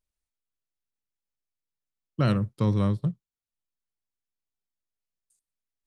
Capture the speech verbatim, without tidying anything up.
Claro, todos lados, ¿no?